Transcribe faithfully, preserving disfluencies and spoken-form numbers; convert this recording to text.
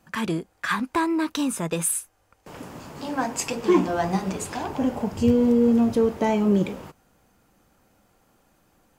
わかる簡単な検査です。今つけてるのは何ですか？はい、これ呼吸の状態を見る。